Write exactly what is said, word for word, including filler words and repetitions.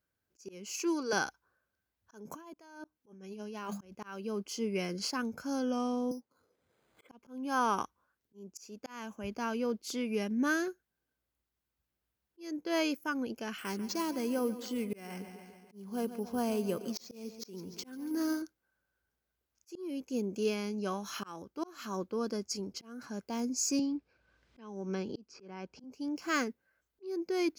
结束了。很快的，我们又要回到幼稚园上课喽。小朋友，你期待回到幼稚园吗？面对放一个寒假的幼稚园，你会不会有一些紧张呢？金鱼点点有好多好多的紧张和担心，让我们一起来听听看，面对